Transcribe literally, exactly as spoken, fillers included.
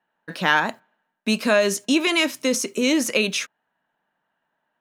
cat, because even if this is a tr-